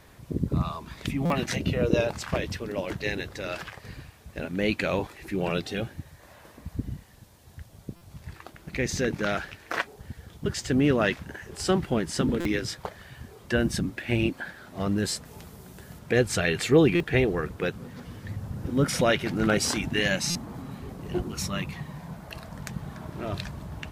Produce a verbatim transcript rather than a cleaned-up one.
Um, if you wanted to take care of that, it's probably a two hundred dollar den at, uh, at a Maaco if you wanted to. Like I said, uh, looks to me like at some point somebody has done some paint on this bedside. It's really good paint work, but it looks like, and then I see this, and it looks like, oh,